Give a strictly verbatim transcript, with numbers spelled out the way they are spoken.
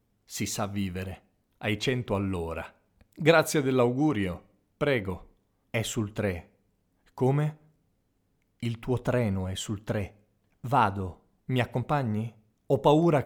Si sa vivere, ai cento all'ora. Grazie dell'augurio, prego. È sul tre. Come? Il tuo treno è sul tre. Vado, mi accompagni? Ho paura